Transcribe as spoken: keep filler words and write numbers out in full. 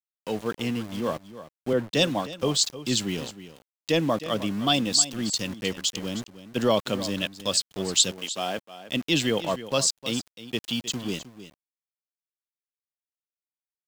over in Europe, where Denmark hosts Israel. Denmark are the minus three ten favorites to win. The draw comes in at plus four seventy-five, and Israel are plus eight fifty to win.